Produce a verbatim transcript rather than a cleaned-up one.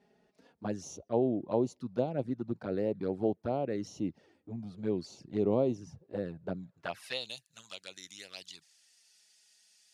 Mas ao ao estudar a vida do Caleb, ao voltar a esse um dos meus heróis, eh, da da fé, né, não da galeria lá de